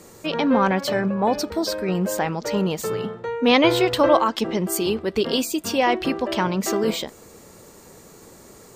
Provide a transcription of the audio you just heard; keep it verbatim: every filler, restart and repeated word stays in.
and monitor multiple screens simultaneously. Manage your total occupancy with the A C T I Pupil Counting solution.